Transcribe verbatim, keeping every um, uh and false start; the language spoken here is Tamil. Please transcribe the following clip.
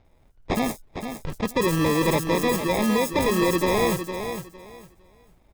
பக்கத்து ரூம்ல ஊதுற போது என் மூக்கில் ஏறுதோ